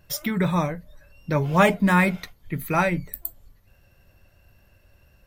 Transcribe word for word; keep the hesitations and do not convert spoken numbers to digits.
rescued her, the White Knight replied.